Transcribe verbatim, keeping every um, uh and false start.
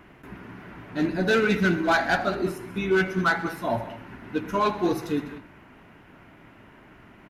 Another reason why Apple is superior to Microsoft, the troll posted.